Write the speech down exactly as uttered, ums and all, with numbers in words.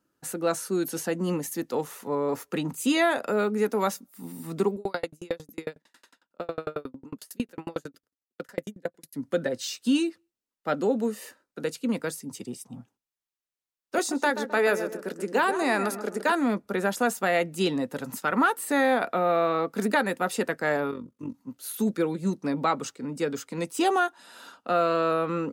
согласуется с одним из цветов в принте, где-то у вас в другой одежде. Свитер может подходить, допустим, под очки, под обувь. Под очки, мне кажется, интереснее. Точно так же повязывают и кардиганы, но с кардиганами произошла своя отдельная трансформация. Кардиганы — это вообще такая супер уютная бабушкина, дедушкина тема.